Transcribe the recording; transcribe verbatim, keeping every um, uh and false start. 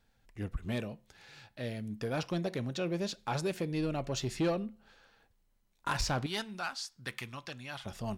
yo el primero, eh, te das cuenta que muchas veces has defendido una posición a sabiendas de que no tenías razón.